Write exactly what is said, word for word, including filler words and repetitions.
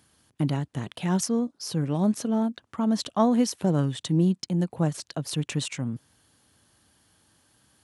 And at that castle Sir Launcelot promised all his fellows to meet in the quest of Sir Tristram.